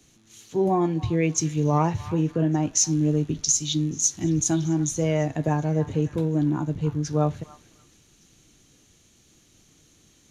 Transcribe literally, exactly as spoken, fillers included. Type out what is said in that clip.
full-on periods of your life where you've got to make some really big decisions, and sometimes they're about other people and other people's welfare.